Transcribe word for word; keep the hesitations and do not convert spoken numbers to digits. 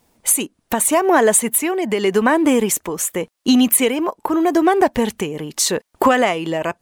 Sì, passiamo alla sezione delle domande e risposte. Inizieremo con una domanda per te, Rich. Qual è il rapporto